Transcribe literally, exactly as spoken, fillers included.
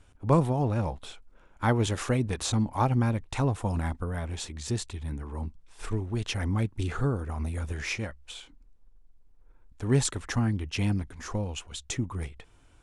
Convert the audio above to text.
Above all else, I was afraid that some automatic telephone apparatus existed in the room through which I might be heard on the other ships. The risk of trying to jam the controls was too great.